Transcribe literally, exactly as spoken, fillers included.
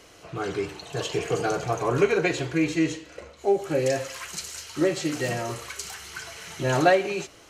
maybe that's just for another plug on. Look at the bits and pieces, all clear, rinse it down. Now ladies,